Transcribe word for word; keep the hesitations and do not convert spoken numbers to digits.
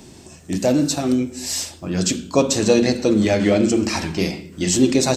일단은 참 여지껏 제자들이 했던 이야기와는 좀 다르게 예수님께서